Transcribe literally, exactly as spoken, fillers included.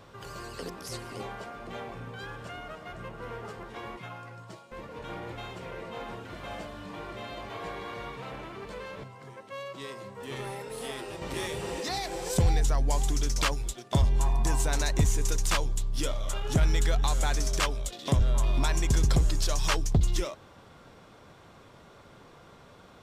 Soon as I walk through the door, uh, designer is at the toe, yeah. Young nigga all about his dough, uh, my nigga come get your hoe, yeah.